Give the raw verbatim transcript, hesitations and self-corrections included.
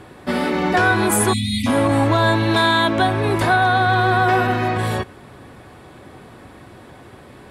当所有万马奔腾。